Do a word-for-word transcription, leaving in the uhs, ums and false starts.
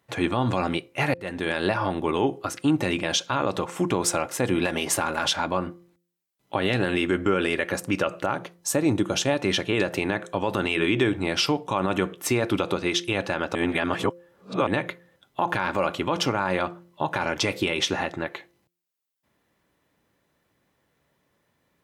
hogy van valami eredendően lehangoló az intelligens állatok futószalag-szerű lemészállásában. A jelenlévő bőrlérek ezt vitatták, szerintük a sertések életének a vadon élő időknél sokkal nagyobb céltudatot és értelmet öngelmagyok, akár valaki vacsorája, akár a Jackie-e is lehetnek.